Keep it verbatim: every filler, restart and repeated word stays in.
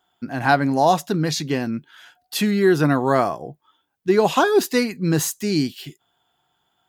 and having lost to Michigan two years in a row, the Ohio State mystique